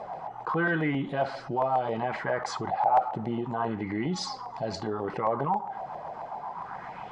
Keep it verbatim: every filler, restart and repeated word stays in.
Clearly, F Y and F X would have to be at ninety degrees as they're orthogonal.